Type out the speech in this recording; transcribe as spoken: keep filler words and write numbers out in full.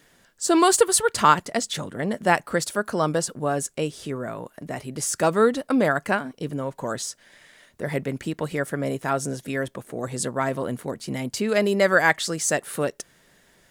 So most of us were taught as children that Christopher Columbus was a hero, that he discovered America, even though, of course, there had been people here for many thousands of years before his arrival in fourteen ninety-two, and he never actually set foot